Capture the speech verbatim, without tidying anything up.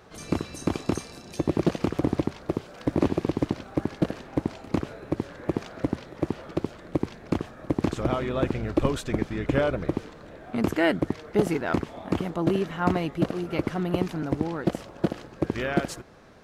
So how are you liking your posting at the academy? It's good. Busy though. I can't believe how many people you get coming in from the wards. Yeah, it's